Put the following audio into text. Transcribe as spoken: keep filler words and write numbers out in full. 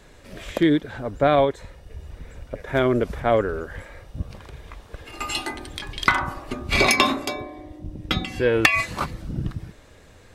Shoot about a pound of powder. It says